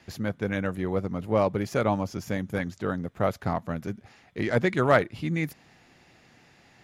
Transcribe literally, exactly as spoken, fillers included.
Smith did an interview with him as well, but he said almost the same things during the press conference. It, I think you're right. He needs